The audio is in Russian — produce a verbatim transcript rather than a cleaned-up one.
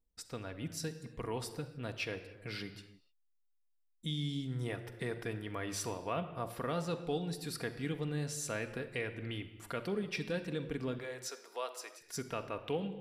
Остановиться и просто начать жить. И нет, это не мои слова, а фраза, полностью скопированная с сайта AdMe, в которой читателям предлагается двадцать цитат о том,